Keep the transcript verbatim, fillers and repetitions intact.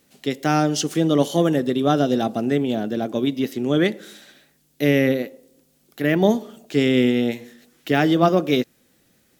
que están sufriendo los jóvenes derivada de la pandemia de la COVID diecinueve, eh, creemos que, que ha llevado a que